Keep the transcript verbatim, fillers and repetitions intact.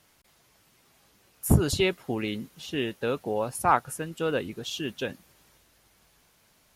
茨歇普林是德国萨克森州的一个市镇。